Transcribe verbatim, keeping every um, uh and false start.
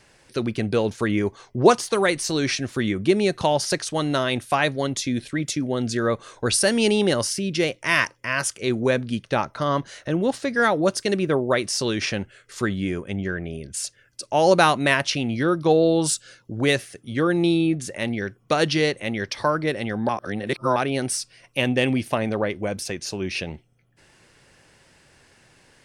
that we can build for you. What's the right solution for you? Give me a call, six one nine, five one two, three two one zero, or send me an email, c j at ask a web geek dot com, and we'll figure out what's going to be the right solution for you and your needs. It's all about matching your goals with your needs and your budget and your target and your audience, and then we find the right website solution.